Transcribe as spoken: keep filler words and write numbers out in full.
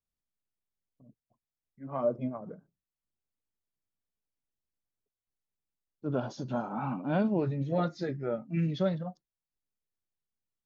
挺好的，挺好的。是的，是的啊。哎，我你说这个，嗯，你说，你说。